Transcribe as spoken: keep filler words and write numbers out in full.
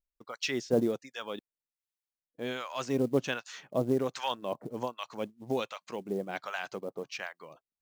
a Chase Elliott ide vagy azért ott, bocsánat, azért ott vannak, vannak vagy voltak problémák a látogatottsággal.